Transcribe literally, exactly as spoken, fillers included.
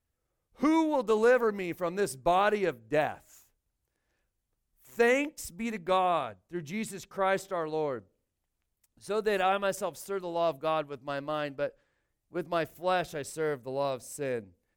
Who will deliver me from this body of death? Thanks be to God through Jesus Christ our Lord. So that I myself serve the law of God with my mind, but with my flesh I serve the law of sin.